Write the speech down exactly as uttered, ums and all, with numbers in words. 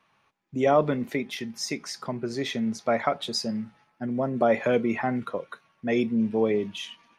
The album featured six compositions by Hutcherson and one by Herbie Hancock, "Maiden Voyage".